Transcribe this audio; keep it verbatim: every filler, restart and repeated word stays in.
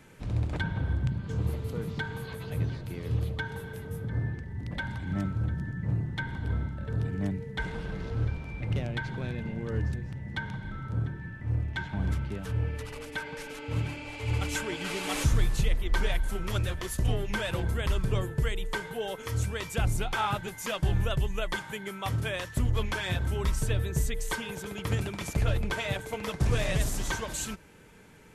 First, I get scared. And then... And then... I can't explain it in words. Just wanted to kill. I traded in my straight jacket back for one that was full metal. Red alert, ready for war. Red dots are eye the devil. Level everything in my path to the man. forty-seven sixteens and leave enemies cut in half from the blast. Destruction.